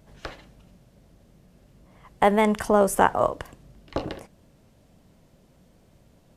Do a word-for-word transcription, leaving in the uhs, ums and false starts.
and then close that up.